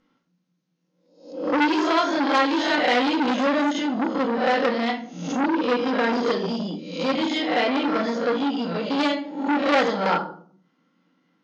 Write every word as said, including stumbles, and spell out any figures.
उन्नीस सौ सैंतालीस का पहले मिजोरम से गुप्त रूपा करना झूठ खेतीबाड़ी चलती थी, जिहदे च पहले वनस्पति की बड्डी है फूटिया जंदा।